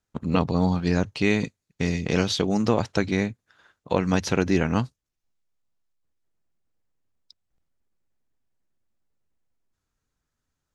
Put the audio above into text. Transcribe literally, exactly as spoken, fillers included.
No podemos olvidar que eh, era el segundo hasta que All Might se retira, ¿no?